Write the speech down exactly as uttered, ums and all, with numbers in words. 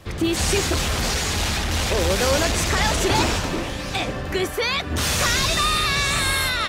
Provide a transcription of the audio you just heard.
ティッシュと王道の力を知れ。 X カリバー。